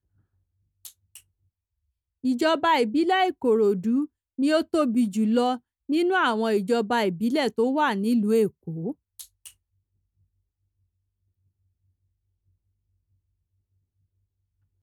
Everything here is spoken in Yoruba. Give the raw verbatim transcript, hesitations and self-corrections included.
Ìjọba ìbílẹ̀ Ìkòròdú ni ó tóbi jùlọ nínú àwọn ìjọba ìbílẹ̀ tó wà nílùú Èkó.